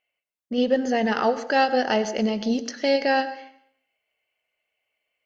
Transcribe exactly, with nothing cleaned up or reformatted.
Neben seiner Aufgabe als Energieträger